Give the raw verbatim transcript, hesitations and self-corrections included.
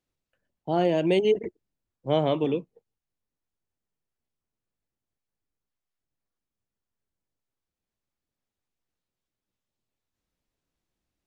हाँ यार मैं ये। हाँ हाँ बोलो।